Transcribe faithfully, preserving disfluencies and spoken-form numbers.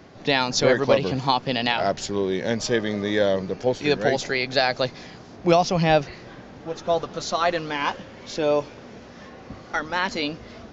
down so Very everybody clever. can hop in and out. Absolutely, and saving the uh, the upholstery. The upholstery, right? Exactly. We also have what's called the Poseidon mat. So our matting